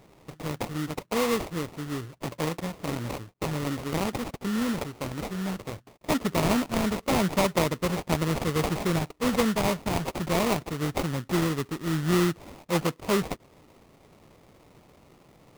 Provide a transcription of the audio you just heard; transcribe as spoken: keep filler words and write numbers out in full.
The program was always here for you and all your community. Ireland's largest community pharmacy network. Thank you, Brian. And as Brian said there, the British Prime Minister Rishi Sunak is in Belfast today after reaching a deal with the E U over post